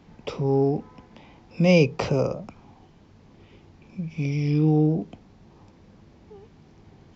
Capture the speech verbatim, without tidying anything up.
to make you